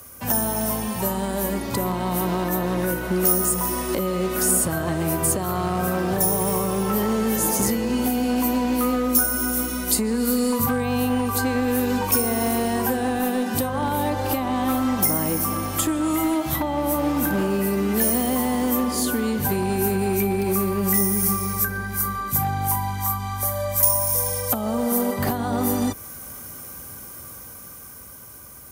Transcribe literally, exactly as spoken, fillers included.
And the darkness excites our warmest zeal to bring together dark and light, true holiness revealed. Oh, come.